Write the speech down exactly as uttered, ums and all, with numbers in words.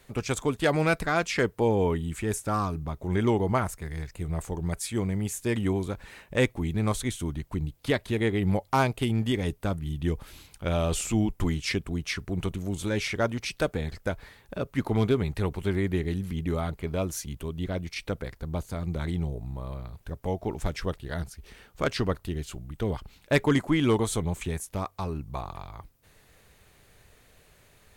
Ci ascoltiamo una traccia e poi Fiesta Alba con le loro maschere, perché è una formazione misteriosa, è qui nei nostri studi, quindi chiacchiereremo anche in diretta video uh, su Twitch, twitch.tv slash Radio Città Aperta. Uh, più comodamente lo potete vedere il video anche dal sito di Radio Città Aperta, basta andare in home, uh, tra poco lo faccio partire, anzi faccio partire subito, va. Eccoli qui, loro sono Fiesta Alba.